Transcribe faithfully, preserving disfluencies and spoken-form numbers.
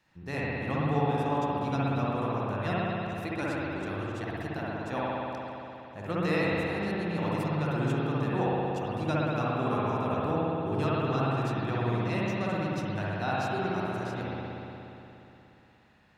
네, 이런 보험에서 정기간 부담보험을 한다면 백 세까지 보장을 주지 않겠다는 거죠. 네, 그런데 사연자님이 어디선가 들으셨던 대로 정기간 부담보험이라고 하더라도 오 년 동안 그 질병으로 인해 추가적인 진단이나 치료를 받은 사실이 없습니다.